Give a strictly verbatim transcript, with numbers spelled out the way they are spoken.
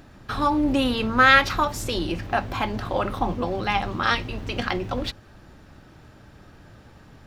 ห้องดีมากชอบสีแบบแพนโทนของโรงแรมมากจริงๆค่ะนี่ต้อง